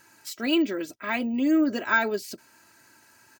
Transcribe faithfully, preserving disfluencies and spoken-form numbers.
strangers. I knew that I was